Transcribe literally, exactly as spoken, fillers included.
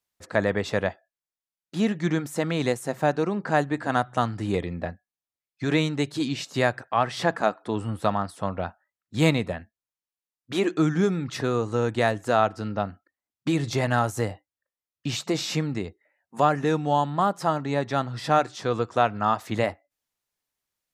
Kale Beşer'e. Bir gülümsemeyle Seferdor'un kalbi kanatlandı yerinden. Yüreğindeki iştiyak arşa kalktı uzun zaman sonra. Yeniden. Bir ölüm çığlığı geldi ardından. Bir cenaze. İşte şimdi varlığı muamma Tanrı'ya canhışar çığlıklar nafile.